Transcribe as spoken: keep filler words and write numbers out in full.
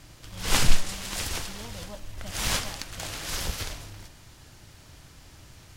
below the word betting shop,